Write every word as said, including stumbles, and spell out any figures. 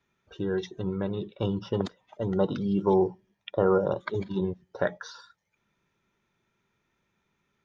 appears in many ancient and medieval era Indian texts.